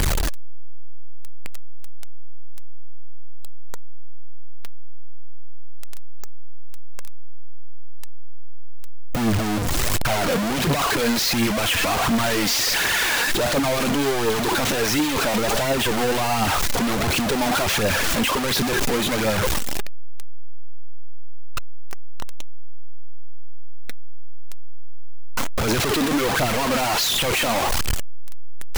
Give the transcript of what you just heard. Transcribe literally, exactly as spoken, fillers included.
Cara, muito bacana esse bate-papo, mas já tá na hora do, do cafezinho, cara, da tarde. Eu vou lá comer um pouquinho, tomar um café. A gente conversa depois melhor. Prazer foi tudo meu, cara. Um abraço. Tchau, tchau.